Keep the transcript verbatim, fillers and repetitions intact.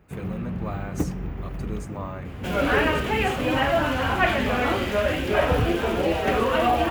Fill in the glass up to this line.